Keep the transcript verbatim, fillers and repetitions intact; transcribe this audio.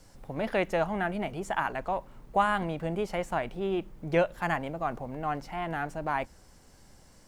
ผมไม่เคยเจอห้องน้ำที่ไหนที่สะอาดแล้วก็กว้างมีพื้นที่ใช้สอยที่เยอะขนาดนี้มาก่อนผมนอนแช่น้ำสบาย